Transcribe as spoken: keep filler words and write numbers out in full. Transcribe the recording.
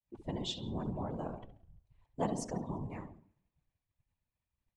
Finish one more load. Let us go home now.